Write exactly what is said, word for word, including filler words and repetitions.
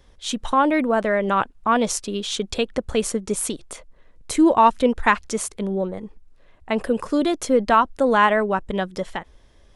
She pondered whether or not honesty should take the place of deceit, too often practiced in women, and concluded to adopt the latter weapon of defense.